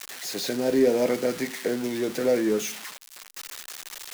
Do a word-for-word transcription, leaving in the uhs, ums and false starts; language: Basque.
zezenari adarretatik heldu diotela diozu.